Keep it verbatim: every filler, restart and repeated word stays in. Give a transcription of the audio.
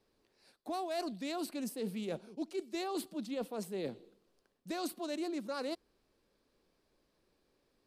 Qual era o Deus que ele servia? O que Deus podia fazer? Deus poderia livrar ele